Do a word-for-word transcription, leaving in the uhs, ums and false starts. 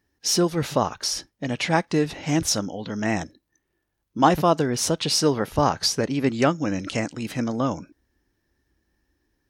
Silver Fox, an attractive, handsome older man. My father is such a silver fox that even young women can't leave him alone.